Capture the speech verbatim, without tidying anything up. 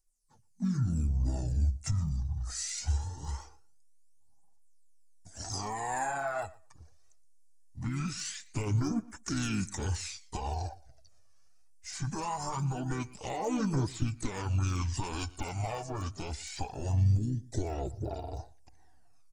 Mistä nyt kiikastaa? Sinähän olet aina sitä mieltä, että navetassa on mukavaa.